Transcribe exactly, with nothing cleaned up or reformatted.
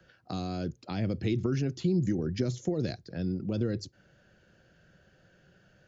Uh, I have a paid version of TeamViewer just for that. And whether it's